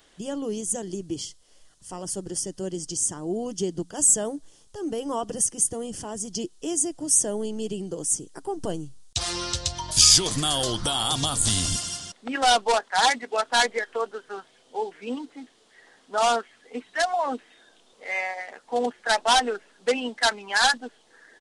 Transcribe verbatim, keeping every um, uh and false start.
E a Luísa Libich fala sobre os setores de saúde e educação, também obras que estão em fase de execução em Mirim-Doce. Acompanhe. Jornal da Amave. Mila, boa tarde. Boa tarde a todos os ouvintes. Nós estamos é, com os trabalhos bem encaminhados